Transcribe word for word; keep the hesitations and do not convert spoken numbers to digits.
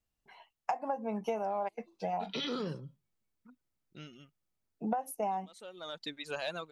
اجمد من كده ما لقيتش يعني. م- م. بس يعني. مثلا لما بتبقي زهقانه